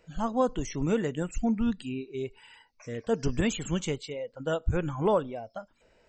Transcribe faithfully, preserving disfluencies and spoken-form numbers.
lakwa to shumyo le den sondu ki ta drubden shi sun che che tanda pyo nanglo ya ta